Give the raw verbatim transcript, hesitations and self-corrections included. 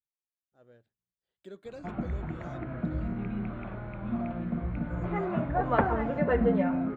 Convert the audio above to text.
A ver. Creo que era el de pelo blanco.